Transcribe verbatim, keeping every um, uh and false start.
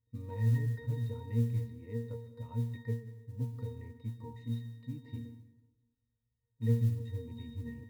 میں نے گھر جانے کے لیے تتکال ٹکٹ بک کرنے کی کوشش کی تھی، لیکن مجھے ملی ہی نہیں۔